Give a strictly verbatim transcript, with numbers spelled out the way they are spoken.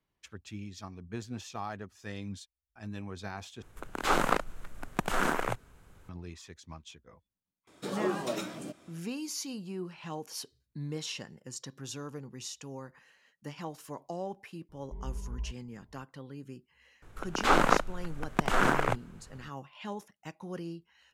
expertise on the business side of things, and then was asked to at least six months ago. Now, V C U Health's mission is to preserve and restore the health for all people of Virginia. Doctor Levy, could you explain what that means and how health equity,